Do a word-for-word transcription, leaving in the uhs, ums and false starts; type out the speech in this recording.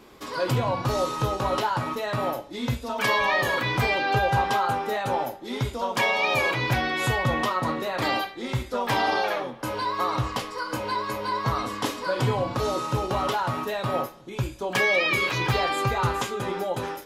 いやもっと笑ってもいいと思う、もっとハマってもいいと思う、そのままでもいいと思う、ああいやもっと笑ってもいいと思う、日月火水も